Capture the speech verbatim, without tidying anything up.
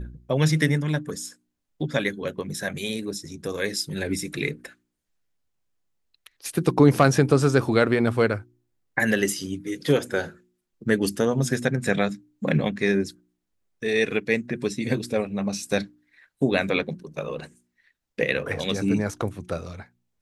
Aún así teniéndola, pues, uh, salí a jugar con mis amigos y todo eso en la bicicleta. Sí te tocó infancia entonces de jugar bien afuera. Ándale, sí, de hecho, hasta me gustaba más que estar encerrado. Bueno, aunque des- de repente, pues sí me gustaba nada más estar jugando a la computadora. Pero Pues aún ya así, tenías computadora.